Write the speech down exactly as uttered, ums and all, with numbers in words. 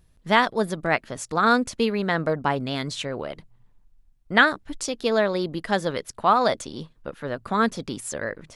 That was a breakfast long to be remembered by Nan Sherwood. Not particularly because of its quality, but for the quantity served.